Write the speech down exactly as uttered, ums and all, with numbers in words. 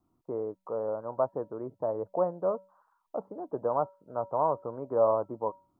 que con un pase de turista hay descuentos. O si no, te tomás, nos tomamos un micro tipo